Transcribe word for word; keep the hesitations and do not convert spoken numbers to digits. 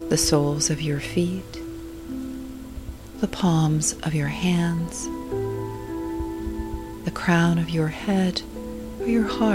the soles of your feet, the palms of your hands, the crown of your head, or your heart.